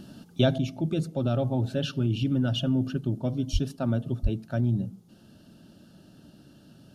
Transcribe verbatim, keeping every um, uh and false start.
Jakiś kupiec podarował zeszłej zimy naszemu przytułkowi trzysta metrów tej tkaniny.